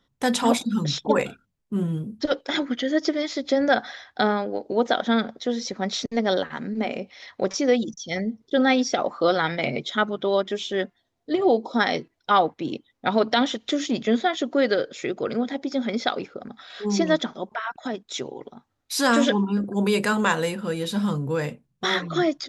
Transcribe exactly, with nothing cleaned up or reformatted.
但超市很是贵。嗯就哎，我觉得这边是真的，嗯、我我早上就是喜欢吃那个蓝莓，我记得以前就那一小盒蓝莓，差不多就是六块澳币，然后当时就是已经算是贵的水果了，因为它毕竟很小一盒嘛，现在嗯，涨到八块九了，是啊，我们我们也刚买了一盒，也是很贵。八嗯块九，